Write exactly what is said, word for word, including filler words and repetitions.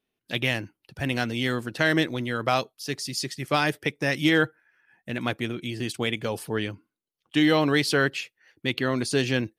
again, depending on the year of retirement, when you're about sixty, sixty-five, pick that year, and it might be the easiest way to go for you. Do your own research, make your own decision,